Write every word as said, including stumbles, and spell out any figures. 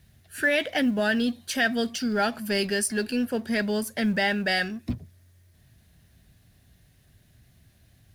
Fred and Bonnie travel to Rock Vegas looking for Pebbles and Bam Bam.